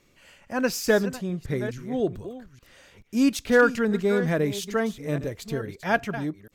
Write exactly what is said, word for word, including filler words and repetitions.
and a seventeen-page rulebook. Each character in the game had a strength and dexterity attribute,